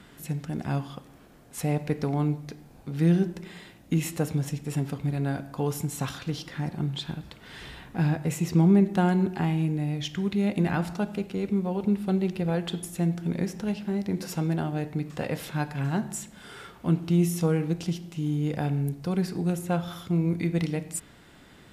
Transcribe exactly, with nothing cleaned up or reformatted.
Zentren auch sehr betont wird, ist, dass man sich das einfach mit einer großen Sachlichkeit anschaut. Es ist momentan eine Studie in Auftrag gegeben worden von den Gewaltschutzzentren österreichweit in Zusammenarbeit mit der F H Graz. Und die soll wirklich die ähm, Todesursachen über die letzten